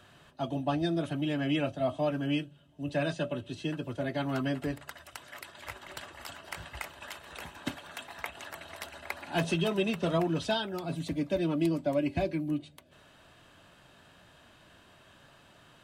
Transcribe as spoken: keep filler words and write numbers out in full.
acompañando a la familia de Mevir, a los trabajadores de Mevir. Muchas gracias por el presidente, por estar acá nuevamente. Al señor ministro Raúl Lozano, a su secretario, mi amigo Tabaré Hackenbuch,